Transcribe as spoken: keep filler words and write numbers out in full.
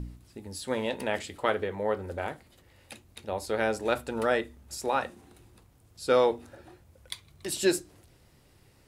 So you can swing it, and actually quite a bit more than the back. It also has left and right slide. So it's just